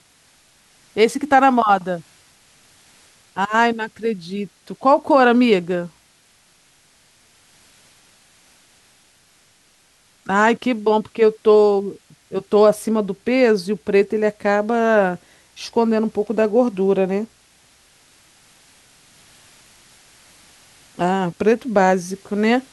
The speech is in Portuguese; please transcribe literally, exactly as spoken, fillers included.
Esse que tá na moda. Ai, não acredito. Qual cor, amiga? Ai, que bom, porque eu tô, eu tô acima do peso e o preto ele acaba escondendo um pouco da gordura, né? Ah, preto básico, né?